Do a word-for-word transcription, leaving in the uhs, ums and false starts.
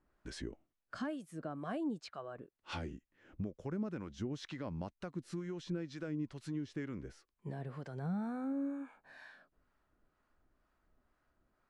ですよ。海図が毎日変わる。はい。もうこれまでの常識が全く通用しない時代に突入しているんです。なるほどな。